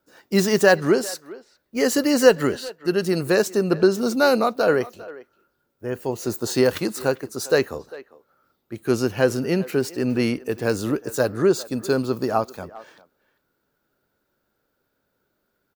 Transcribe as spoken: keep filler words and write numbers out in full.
Is it at risk? Yes, it is at risk. Did it invest in the business? No, not directly. Therefore, says the Siach Yitzchak, it's a stakeholder. Because it has an interest in the, it has, it's at risk in terms of the outcome.